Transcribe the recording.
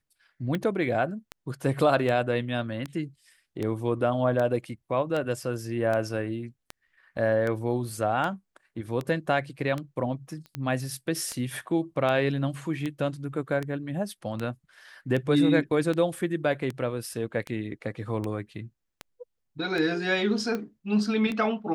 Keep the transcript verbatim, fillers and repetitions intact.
Muito obrigado por ter clareado aí minha mente. Eu vou dar uma olhada aqui qual da- dessas I As aí eh, eu vou usar e vou tentar aqui criar um prompt mais específico para ele não fugir tanto do que eu quero que ele me responda. Depois, qualquer E coisa, eu dou um feedback aí para você, o que é que, o que é que rolou aqui. beleza, e aí você não se limita a um